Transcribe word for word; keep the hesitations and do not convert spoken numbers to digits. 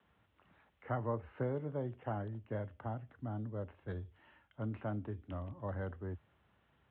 Cafodd ffyrdd ei cau ger Parc Manwerthu yn Llandudno oherwydd